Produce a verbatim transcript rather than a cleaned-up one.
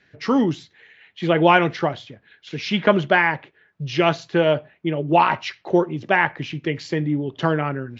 truce. She's like, well, I don't trust you. So she comes back just to, you know, watch Courtney's back because she thinks Cindy will turn on her and